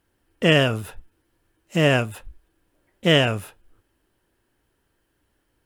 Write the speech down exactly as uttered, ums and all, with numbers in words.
Ev, Ev, Ev.